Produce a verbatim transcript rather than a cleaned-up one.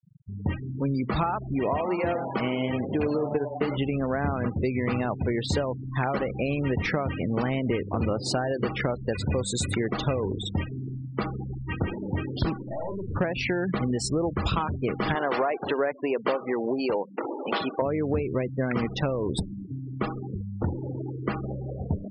when you pop, you ollie up and do a little bit of fidgeting around and figuring out for yourself how to aim the truck and land it on the side of the truck that's closest to your toes. Keep all the pressure in this little pocket kind of right directly above your wheel and keep all your weight right there on your toes.